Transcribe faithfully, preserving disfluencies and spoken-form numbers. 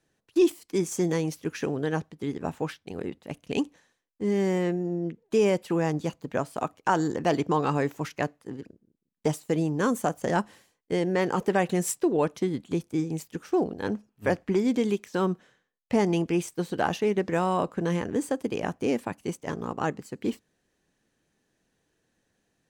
uppgift i sina instruktioner att bedriva forskning och utveckling. Det tror jag är en jättebra sak. All, väldigt många har ju forskat dessförinnan så att säga. Men att det verkligen står tydligt i instruktionen. Mm. För att blir det liksom penningbrist och sådär så är det bra att kunna hänvisa till det. Att det är faktiskt en av arbetsuppgifterna.